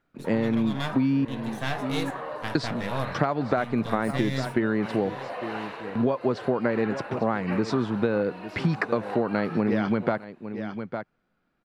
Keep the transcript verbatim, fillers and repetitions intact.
Pues un and síntoma we que quizás es just hasta peor. traveled back in time to Entonces, experience, well, what was Fortnite in its prime. This was the peak of Fortnite when Yeah. we went back when Yeah. we went back